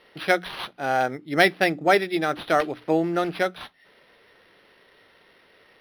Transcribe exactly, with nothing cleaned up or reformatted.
nunchucks. Um, you might think, why did you not start with foam nunchucks?